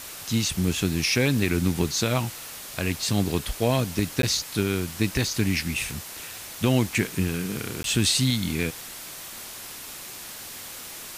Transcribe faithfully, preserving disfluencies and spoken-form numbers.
Le se déchaîne et le nouveau tsar, Alexandre trois, déteste, déteste les Juifs. Donc, euh, ceci... Euh,